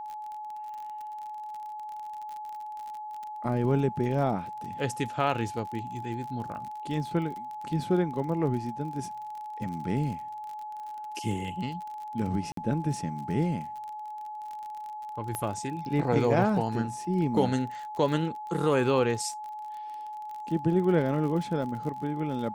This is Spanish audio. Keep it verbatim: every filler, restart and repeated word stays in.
Ay, vos le pegaste. Steve Harris, papi, y David Moran. ¿Quién suele, ¿Quién suelen comer los visitantes en B? ¿Qué? Los visitantes en B. Papi, fácil. Le roedores comen. Encima. Comen. Comen roedores. ¿Qué película ganó el Goya la mejor película en la